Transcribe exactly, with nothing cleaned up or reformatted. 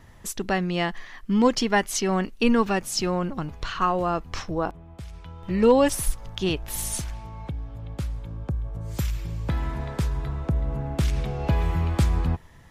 Bist du bei mir Motivation, Innovation und Power pur. Los geht's!